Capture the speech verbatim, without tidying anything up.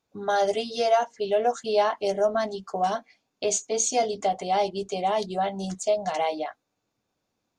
Madrilera filologia erromanikoa espezialitatea egitera joan nintzen garaia.